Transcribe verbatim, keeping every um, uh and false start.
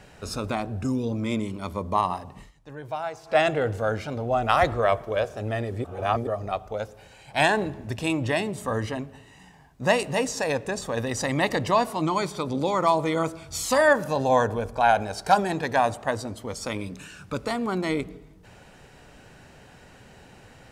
So that dual meaning of abad. The Revised Standard Version, the one I grew up with, and many of you have grown up with, and the King James Version, they, they say it this way. They say, make a joyful noise to the Lord, all the earth. Serve the Lord with gladness. Come into God's presence with singing. But then when they